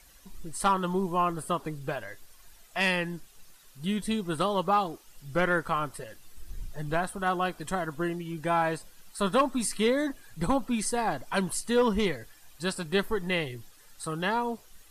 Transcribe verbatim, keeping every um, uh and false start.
It's time to move on to something better. And YouTube is all about better content. And that's what I like to try to bring to you guys. So don't be scared. Don't be sad. I'm still here. Just a different name. So now,